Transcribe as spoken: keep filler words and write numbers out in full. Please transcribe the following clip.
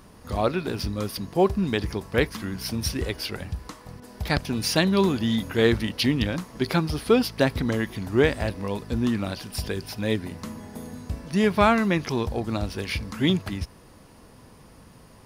regarded as the most important medical breakthrough since the X-ray. Captain Samuel Lee Gravely Junior becomes the first black American Rear Admiral in the United States Navy. The environmental organization Greenpeace